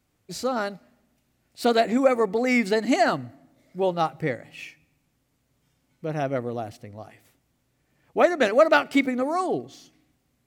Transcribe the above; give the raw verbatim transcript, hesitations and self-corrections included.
Son, so that whoever believes in him will not perish, but have everlasting life. Wait a minute, what about keeping the rules?